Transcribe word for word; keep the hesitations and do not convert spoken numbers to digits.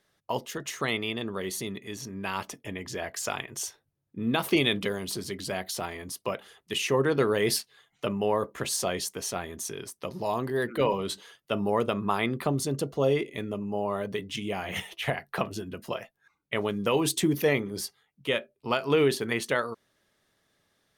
Ultra training and racing is not an exact science. Nothing in endurance is exact science, but the shorter the race, the more precise the science is. The longer it Mhm. goes, the more the mind comes into play and the more the G I tract comes into play. And when those two things get let loose and they start